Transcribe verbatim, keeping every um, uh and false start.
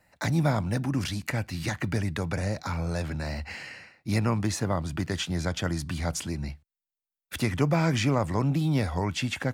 Ani vám nebudu říkat, jak byly dobré a levné, jenom by se vám zbytečně začaly zbíhat sliny. V těch dobách žila v Londýně holčička,